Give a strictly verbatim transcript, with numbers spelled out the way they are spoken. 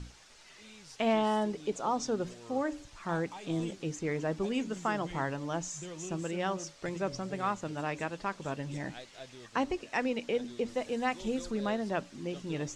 And it's also the fourth part in a series. I believe the final part, unless somebody else brings up something awesome that I got to talk about in here. I think, I mean, in, if that, in that case, we might end up making it a